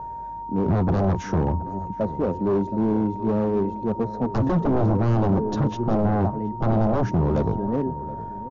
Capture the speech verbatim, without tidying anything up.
Mais no, but I'm not sure. Je suis pas sûr, je l'ai, je l'ai, je l'ai, je l'ai ressenti. I felt it was a violin that touched me on an emotional level.